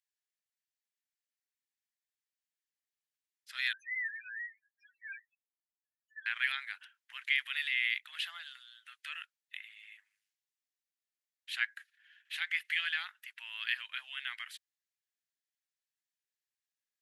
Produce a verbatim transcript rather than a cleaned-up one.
Soy el- la rebanca. Porque ponele, ¿cómo se llama el doctor? Eh, Jack. Jack es piola, tipo, es, es buena persona.